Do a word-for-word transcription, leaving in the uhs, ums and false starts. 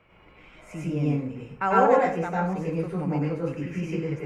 siguiente. Ahora que estamos en estos momentos difíciles